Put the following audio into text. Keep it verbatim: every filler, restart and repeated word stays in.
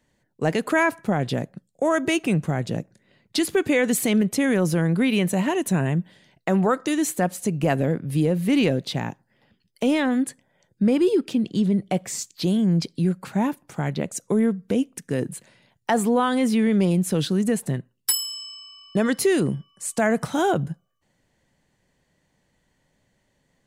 like a craft project or a baking project. Just prepare the same materials or ingredients ahead of time and work through the steps together via video chat. And maybe you can even exchange your craft projects or your baked goods as long as you remain socially distant. Number two, start a club.